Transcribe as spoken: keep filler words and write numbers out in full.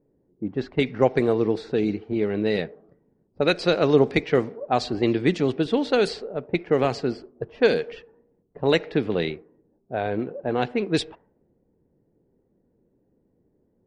You just keep dropping a little seed here and there. So that's a, a little picture of us as individuals, but it's also a picture of us as a church, collectively. And, and I think this